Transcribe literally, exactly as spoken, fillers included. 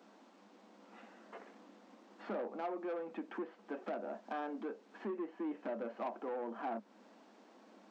So, now we're going to twist the feather, and C D C feathers, after all, have